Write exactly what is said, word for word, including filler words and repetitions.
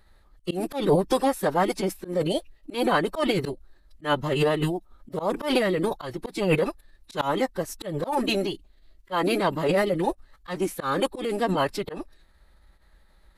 ఇంత లోతుగా సవాలు చేస్తుందని నేను అనుకోలేదు. నా భయాలు, దౌర్బల్యాలను అదుపు చేయడం చాలా కష్టంగా ఉండింది. కానీ నా భయాలను అది సానుకూలంగా మార్చటం